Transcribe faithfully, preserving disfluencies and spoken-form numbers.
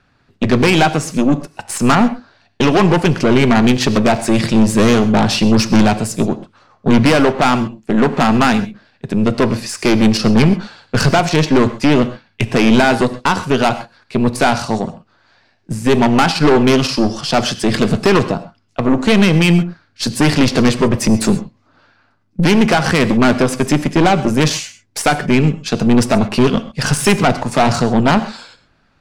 לגבי עילת הסבירות עצמה, אלרון באופן כללי מאמין שבג"ץ צריך להיזהר בשימוש בעילת הסבירות. הוא הביע לא פעם ולא פעמיים את עמדתו בפסקי דין שונים, וכתב שיש להותיר את העילה הזאת אך ורק כמוצא אחרון. זה ממש לא אומר שהוא חשב שצריך לבטל אותה, אבל הוא כן האמין שצריך להשתמש בה בצמצום. ואם ניקח דוגמה יותר ספציפית אליו, אז יש פסק דין שאתה מן הסתם מכיר, יחסית מהתקופה האחרונה,